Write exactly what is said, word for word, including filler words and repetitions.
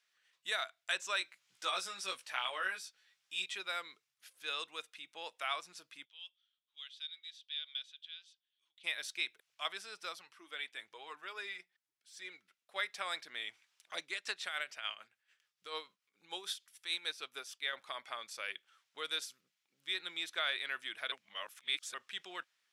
Yeah, it's like dozens of towers, each of them filled with people, thousands of people who are sending these spam messages who can't escape. Obviously, this doesn't prove anything, but what really seemed quite telling to me, I get to Chinatown, the most famous of this scam compound site, where this Vietnamese guy I interviewed had a mouth. People were